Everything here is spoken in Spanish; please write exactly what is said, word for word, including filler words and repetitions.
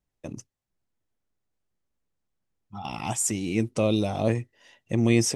Ah, sí, en todos lados. Es, es muy inseguro.